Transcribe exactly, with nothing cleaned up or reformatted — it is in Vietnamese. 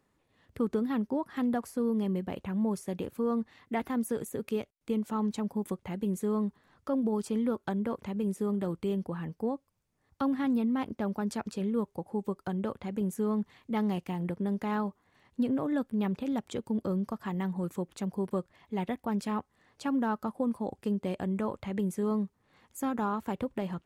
Thủ tướng Hàn Quốc Han Duck-soo ngày mười bảy tháng một giờ địa phương đã tham dự sự kiện tiên phong trong khu vực Thái Bình Dương, công bố chiến lược Ấn Độ-Thái Bình Dương đầu tiên của Hàn Quốc. Ông Han nhấn mạnh tầm quan trọng chiến lược của khu vực Ấn Độ-Thái Bình Dương đang ngày càng được nâng cao. Những nỗ lực nhằm thiết lập chuỗi cung ứng có khả năng hồi phục trong khu vực là rất quan trọng, trong đó có khuôn khổ kinh tế Ấn Độ-Thái Bình Dương. Do đó phải thúc đẩy hợp